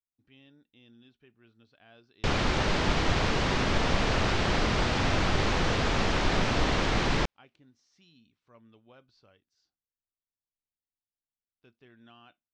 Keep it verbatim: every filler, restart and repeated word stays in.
been in newspaper business as a I can see from the websites that they're not